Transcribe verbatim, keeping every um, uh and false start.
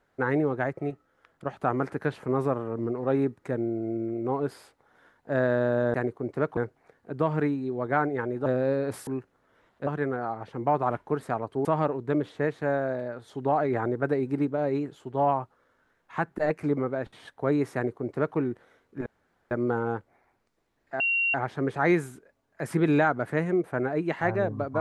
انا عيني وجعتني، رحت عملت كشف نظر من قريب كان ناقص. آه يعني كنت باكل، ظهري وجعني يعني ظهري ظهري انا عشان بقعد على الكرسي على طول، سهر قدام الشاشة، صداعي يعني بدأ يجي لي بقى ايه صداع. حتى اكلي ما بقاش كويس، يعني كنت باكل لما عشان مش عايز اسيب اللعبة، فاهم؟ فانا اي حاجة ايوه ب-